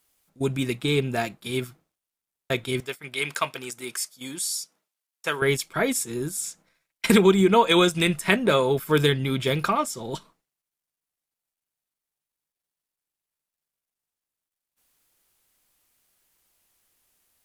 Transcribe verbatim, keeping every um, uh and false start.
would be the game that gave that gave different game companies the excuse to raise prices. And what do you know? It was Nintendo for their new gen console.